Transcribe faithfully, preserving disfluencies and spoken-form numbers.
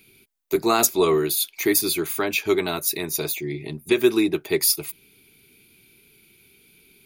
The Glassblowers traces her French Huguenots ancestry and vividly depicts the